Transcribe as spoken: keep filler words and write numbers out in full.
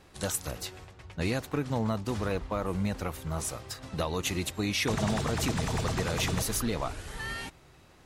достать. Но я отпрыгнул на добрые пару метров назад. Дал очередь по еще одному противнику, подбирающемуся слева.